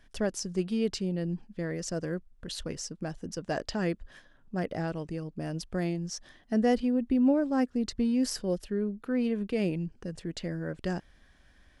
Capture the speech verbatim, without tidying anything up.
threats of the guillotine and various other persuasive methods of that type might addle the old man's brains, and that he would be more likely to be useful through greed of gain than through terror of death.